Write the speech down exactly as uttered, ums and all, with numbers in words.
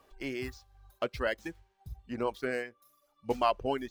is attractive. You know what I'm saying? But my point is